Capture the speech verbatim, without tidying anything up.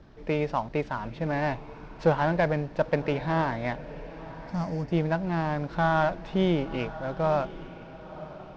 ตีสองตีสามใช่ไหมสุดท้ายมันกลายเป็นจะเป็นตีห้าอย่างเงี้ยค่าโอทีพนักงานค่าที่อีกแล้วก็